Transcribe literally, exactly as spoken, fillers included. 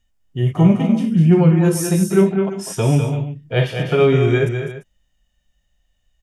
E como que a gente vive uma vida sem preocupação? Acho que talvez